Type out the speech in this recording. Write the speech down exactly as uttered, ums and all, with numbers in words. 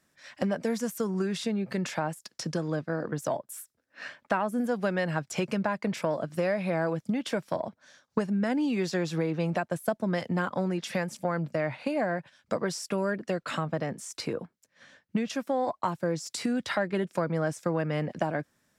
and that there's a solution you can trust to deliver results. Thousands of women have taken back control of their hair with Nutrafol, with many users raving that the supplement not only transformed their hair, but restored their confidence too. Nutrafol offers two targeted formulas for women that are